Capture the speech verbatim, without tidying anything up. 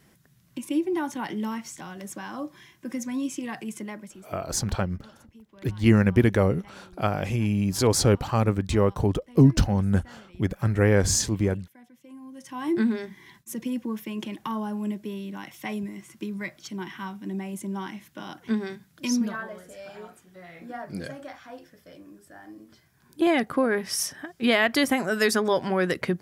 It's even down to like lifestyle as well, because when you see like these celebrities, uh, sometime a year and a bit ago, uh, he's also part of a duo called Oton with Andrea Silvia. For everything all the time, mm-hmm. So people were thinking, oh, I want to be like famous, to be rich and like have an amazing life, but mm-hmm. in it's reality, yeah, because yeah. they get hate for things and. Yeah, of course. Yeah, I do think that there's a lot more that could